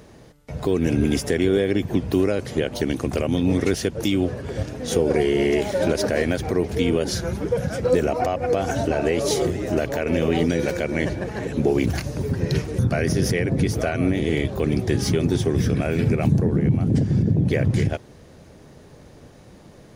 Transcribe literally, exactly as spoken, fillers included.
Con el Ministerio de Agricultura, a quien encontramos muy receptivo sobre las cadenas productivas de la papa, la leche, la carne ovina y la carne bovina. Parece ser que están eh, con intención de solucionar el gran problema que aqueja.